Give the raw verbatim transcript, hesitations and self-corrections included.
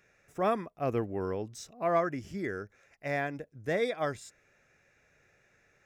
from other worlds are already here, and they are